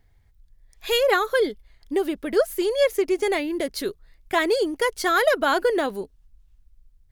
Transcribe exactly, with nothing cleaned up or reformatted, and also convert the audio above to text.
హే రాహుల్, నువ్విప్పుడు senior citizen అయ్యుండొచ్చు కానీ ఇంకా చాలా బాగున్నావు.